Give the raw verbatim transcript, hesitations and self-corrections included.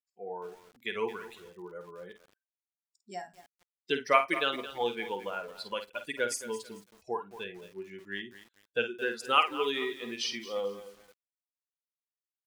or get over a kid or whatever, right? Yeah. They're dropping down the polyvagal ladder. So, like, I think that's the most important thing. Like, would you agree? That there's not really an issue of